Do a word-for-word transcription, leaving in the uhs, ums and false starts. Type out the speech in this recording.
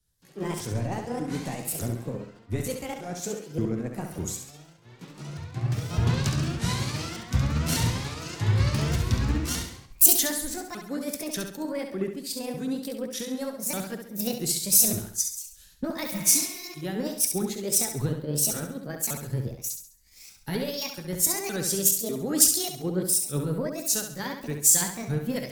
Nasz radar witaj Franku. Wiecie teraz co długo kapus. Сейчас уже подводят кончатковые політичные выники вручения Заход две тысячи семнадцать. Ну, официально яны скончыліся ў гэтую сераду двадцатага верасня. Але, як абяцана, расійскія войскі будуць выводзіцца до тридцатого верасня.